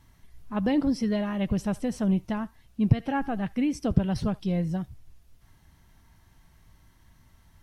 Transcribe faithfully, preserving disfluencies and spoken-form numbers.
A ben considerare questa stessa unità impetrata da Cristo per la sua Chiesa.